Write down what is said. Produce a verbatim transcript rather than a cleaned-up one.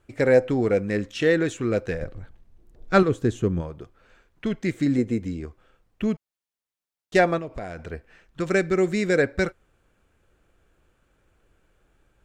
creatura nel cielo e sulla terra. Allo stesso modo, tutti i figli di Dio, tutti chiamano Padre, dovrebbero vivere per